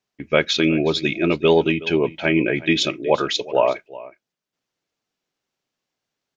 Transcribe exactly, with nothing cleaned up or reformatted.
Vexing was the inability to obtain a decent water supply.